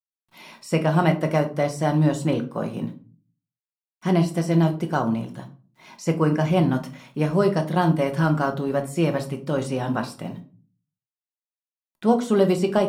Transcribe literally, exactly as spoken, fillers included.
sekä hametta käyttäessään myös nilkkoihin. Hänestä se näytti kauniilta. Se kuinka hennot ja hoikat ranteet hankautuivat sievästi toisiaan vasten. Tuoksu levisi kaikki